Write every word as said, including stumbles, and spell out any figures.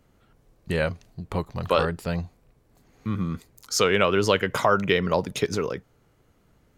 Yeah, Pokemon but, card thing. Mm-hmm. So, you know, there's like a card game and all the kids are like